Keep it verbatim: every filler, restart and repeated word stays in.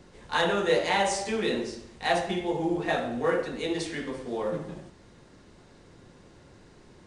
I know that as students, as people who have worked in industry before,